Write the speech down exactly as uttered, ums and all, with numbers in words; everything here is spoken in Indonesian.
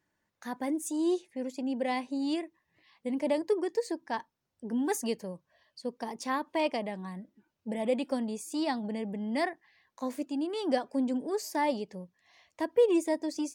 kapan sih virus ini berakhir? Dan kadang tuh gue tuh suka gemes gitu, suka capek kadang-kadang berada di kondisi yang bener-bener COVID ini nih gak kunjung usai gitu. Tapi di satu sisi